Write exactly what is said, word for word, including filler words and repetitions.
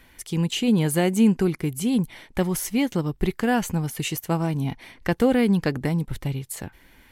мучения за один только день того светлого, прекрасного существования, которое никогда не повторится.